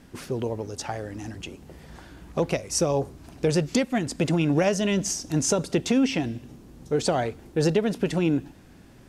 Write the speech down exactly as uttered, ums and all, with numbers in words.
filled orbital that's higher in energy. Okay, so there's a difference between resonance and substitution, or sorry, there's a difference between